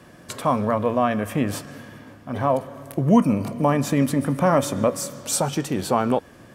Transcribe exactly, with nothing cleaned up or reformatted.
tongue round a line of his, and how wooden mine seems in comparison, but such it is. I am not